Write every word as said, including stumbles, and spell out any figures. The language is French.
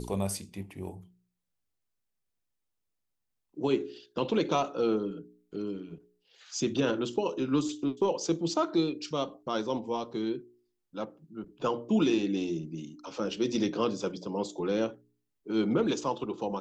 ce qu'on a cité plus haut. Oui, dans tous les cas, euh, euh, c'est bien. Le sport, le, le sport, c'est pour ça que tu vas, par exemple, voir que la, dans tous les, les, les, enfin, je vais dire les grands établissements scolaires, euh, même les centres de formation,